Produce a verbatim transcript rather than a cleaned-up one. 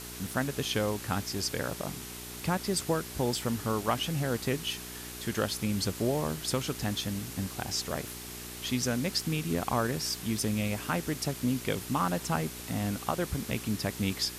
and friend of the show, Katya Zvereva. Katya's work pulls from her Russian heritage to address themes of war, social tension, and class strife. She's a mixed media artist using a hybrid technique of monotype and other printmaking techniques